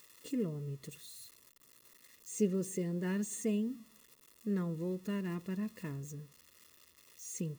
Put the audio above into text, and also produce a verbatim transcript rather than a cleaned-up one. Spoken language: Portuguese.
quilômetros. Se você andar cem, não voltará para casa. Simples.